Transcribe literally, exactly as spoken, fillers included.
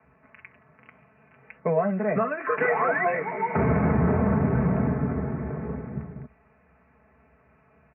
Oh, Andre. Non è così! Andre.